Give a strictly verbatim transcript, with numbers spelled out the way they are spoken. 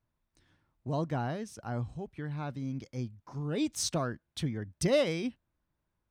Well, guys, I hope you're having a great start to your day.